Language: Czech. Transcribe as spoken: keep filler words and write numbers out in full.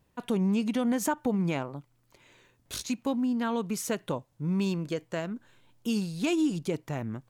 Na to nikdo nezapomněl. Připomínalo by se to mým dětem i jejich dětem.